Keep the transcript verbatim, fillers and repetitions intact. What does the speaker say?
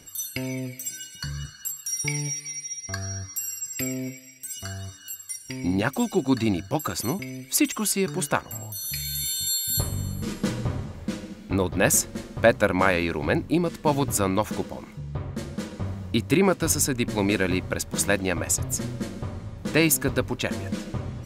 Няколко години по-късно всичко си е по-старому. Но днес Петър, Мая и Румен имат повод за нов купон. И тримата са се дипломирали през последния месец. Те искат да почерпят.